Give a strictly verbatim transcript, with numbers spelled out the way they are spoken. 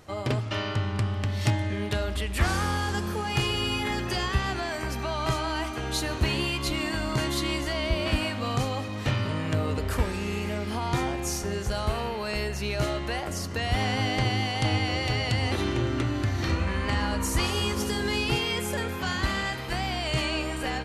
Don't you draw the queen of diamonds, boy. She'll beat you if she's able. No, the queen of hearts is always your best bet. Now it seems to me some fine things have